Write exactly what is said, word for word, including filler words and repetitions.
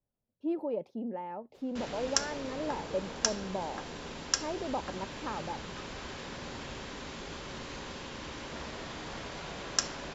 พี่คุยกับทีมแล้ว ทีมบอกว่า ว่านนั่นแหละเป็นคนบอก ให้ไปบอกกับนักข่าวแบบ